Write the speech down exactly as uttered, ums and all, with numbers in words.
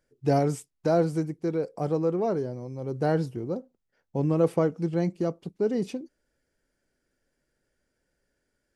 Derz, derz dedikleri araları var, yani onlara derz diyorlar. Onlara farklı renk yaptıkları için